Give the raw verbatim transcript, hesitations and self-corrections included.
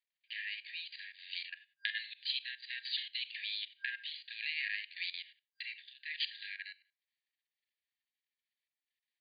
Aiguille d'un fil, un outil d'insertion d'aiguille, un pistolet à aiguille, des brodèches crâne.